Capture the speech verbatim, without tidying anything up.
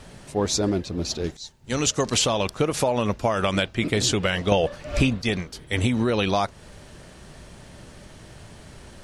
force them into mistakes. Jonas Korpisalo could have fallen apart on that P K Subban goal. He didn't, and he really locked